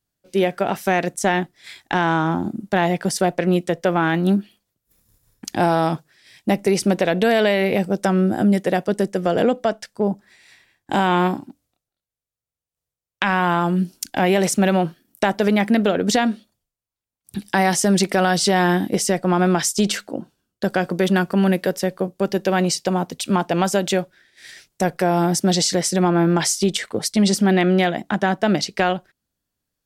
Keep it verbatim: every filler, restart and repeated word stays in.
ty jako aférce a právě jako své první tetování, a na který jsme teda dojeli, jako tam mě teda potetovali lopatku a, a, a jeli jsme domů. Tátovi nějak nebylo dobře a já jsem říkala, že jestli jako máme mastičku, tak jako běžná komunikace, jako po tetování si to máte, máte mazat, jo, tak uh, jsme řešili, jestli doma máme mastičku, s tím, že jsme neměli. A táta mi říkal,